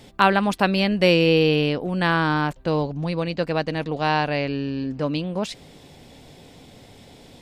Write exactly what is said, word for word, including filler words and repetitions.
Hablamos también de un acto muy bonito que va a tener lugar el domingo.